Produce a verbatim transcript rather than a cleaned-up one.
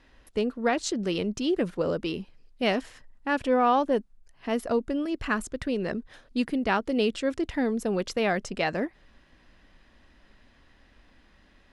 think wretchedly indeed of Willoughby, if, after all that has openly passed between them, you can doubt the nature of the terms on which they are together.